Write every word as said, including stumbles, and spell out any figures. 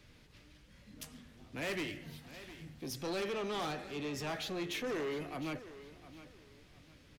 Maybe. Because believe it or not, it is actually true. I'm not